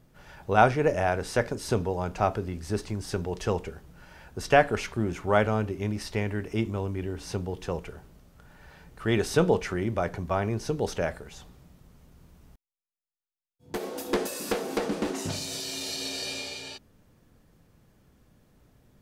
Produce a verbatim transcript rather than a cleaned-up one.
Allows you to add a second cymbal on top of the existing cymbal tilter. The stacker screws right onto any standard eight millimeter cymbal tilter. Create a cymbal tree by combining cymbal stackers.